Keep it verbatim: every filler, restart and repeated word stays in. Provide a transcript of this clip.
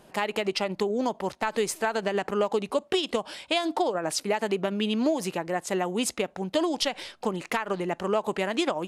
Carica dei centouno portato in strada dalla Proloco di Coppito e ancora la sfilata dei bambini in musica grazie alla Wispy a Punto Luce con il carro della Proloco Piana di Roi